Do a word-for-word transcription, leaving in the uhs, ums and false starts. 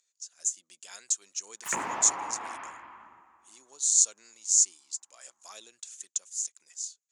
As he began to enjoy the fruits of his labor, he was suddenly seized by a violent fit of sickness.